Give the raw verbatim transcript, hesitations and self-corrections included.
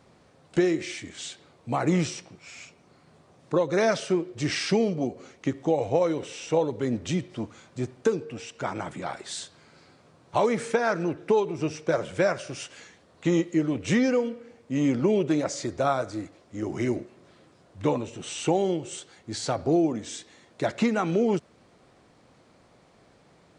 peixes, mariscos. Progresso de chumbo que corrói o solo bendito de tantos canaviais. Ao inferno todos os perversos que iludiram e iludem a cidade e o rio. Donos dos sons e sabores que aqui na música